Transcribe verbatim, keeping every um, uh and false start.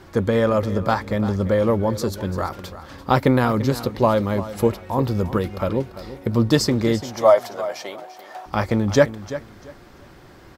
the bail out of the back end of the baler once it's been wrapped. I can now just apply my foot onto the brake pedal. It will disengage the drive to the machine. I can inject